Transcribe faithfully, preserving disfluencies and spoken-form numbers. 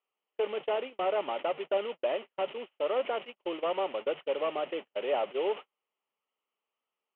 કર્મચારી મારા માતા પિતાનું બેંક ખાતું સરળતાથી ખોલવામાં મદદ કરવા માટે ઘરે આવ્યો